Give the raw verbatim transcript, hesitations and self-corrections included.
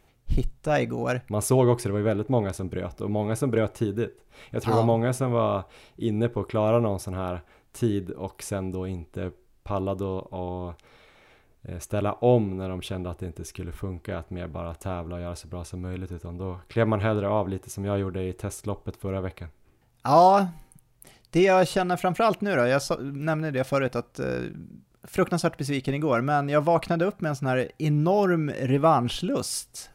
hitta igår. Man såg också, det var ju väldigt många som bröt och många som bröt tidigt. Jag tror ja. det var många som var inne på att klara någon sån här tid och sen då inte pallade och, och ställa om när de kände att det inte skulle funka, att mer bara tävla och göra så bra som möjligt, utan då klev man hellre av lite som jag gjorde i testloppet förra veckan. Ja, det jag känner framförallt nu då, jag så, nämnde det förut att eh, fruktansvärt besviken igår, men jag vaknade upp med en sån här enorm revanschlust